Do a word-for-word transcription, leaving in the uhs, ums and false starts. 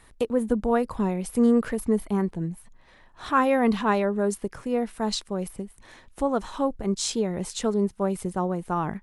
It was the boy choir singing Christmas anthems. Higher and higher rose the clear, fresh voices, full of hope and cheer, as children's voices always are.